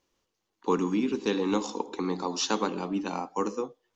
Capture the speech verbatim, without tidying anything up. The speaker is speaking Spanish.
por huir del enojo que me causaba la vida a bordo